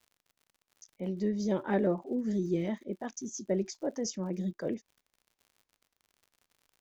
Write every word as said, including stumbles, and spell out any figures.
Elle devient alors ouvrière et participe à l'exploitation agricole.